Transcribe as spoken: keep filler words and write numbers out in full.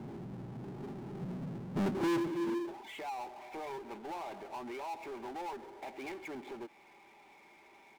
The priest shall throw the blood on the altar of the Lord at the entrance of the